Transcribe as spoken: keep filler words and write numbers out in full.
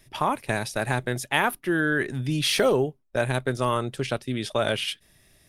podcast that happens after the show that happens on twitch dot t v slash